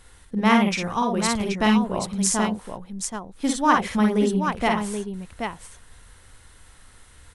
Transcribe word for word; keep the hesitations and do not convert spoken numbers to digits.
The manager always the manager played Banquo himself. himself. His wife, my Lady, His wife, Macbeth. My Lady Macbeth.